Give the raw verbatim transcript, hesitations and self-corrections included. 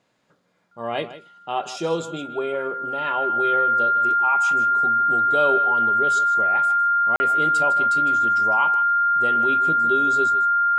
all right, uh, shows me where now where the, the option will go on the risk graph. All right, if Intel continues to drop, then we could lose as